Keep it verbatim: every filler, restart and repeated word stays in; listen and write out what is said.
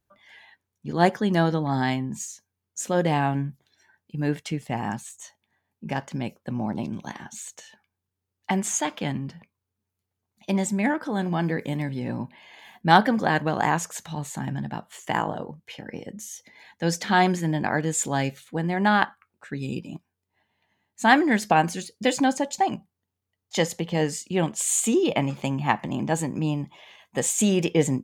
You likely know the lines. Slow down. You move too fast. You got to make the morning last. And second, in his Miracle and Wonder interview, Malcolm Gladwell asks Paul Simon about fallow periods, those times in an artist's life when they're not creating. Simon responds, there's, there's no such thing. Just because you don't see anything happening doesn't mean the seed isn't